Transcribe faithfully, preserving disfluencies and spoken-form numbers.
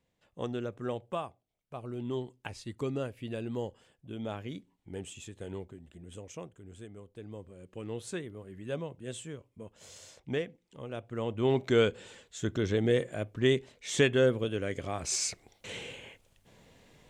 en ne l'appelant pas par le nom assez commun finalement de Marie, même si c'est un nom que, qui nous enchante, que nous aimons tellement prononcer, bon, évidemment, bien sûr. Bon. Mais en l'appelant donc euh, ce que j'aimais appeler chef-d'œuvre de la grâce.